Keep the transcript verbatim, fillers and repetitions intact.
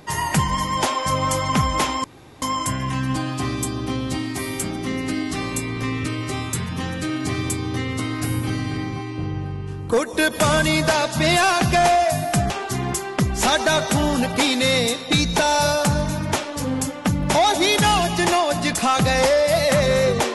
घुट पानी दा पिया के साडा खून कीने पीता, ओही नोच नोच खा गए।